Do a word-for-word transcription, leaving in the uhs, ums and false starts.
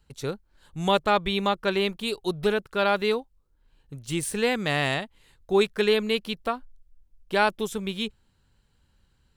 च मता बीमा क्लेम की उद्धरत करा दे ओ जिसलै में कोई क्लेम नेईं कीता? क्या तुस मिगी